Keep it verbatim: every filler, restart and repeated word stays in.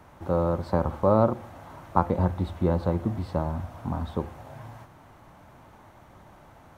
server pakai harddisk biasa itu bisa masuk.